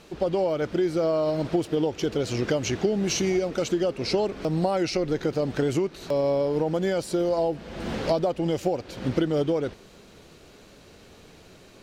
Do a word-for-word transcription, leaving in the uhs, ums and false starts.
După a doua repriză am pus pe loc ce trebuie să jucăm și cum și am câștigat ușor, mai ușor decât am crezut. România a dat un efort în primele două repriză.